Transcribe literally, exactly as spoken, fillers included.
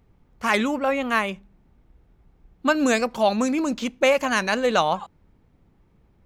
ถ่ายรูปแล้วยังไงมันเหมือนกับของมึงที่มึงคิดเป๊ะขนาดนั้นเลยเหรอ